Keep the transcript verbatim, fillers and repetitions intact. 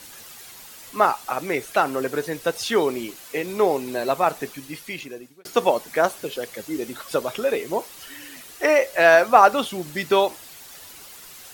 ma a me stanno le presentazioni e non la parte più difficile di questo podcast, cioè capire di cosa parleremo, e eh, vado subito